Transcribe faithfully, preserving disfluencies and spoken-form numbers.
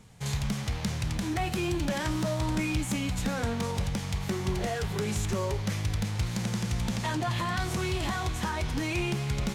making memories eternal through every stroke, and the hands we held tightly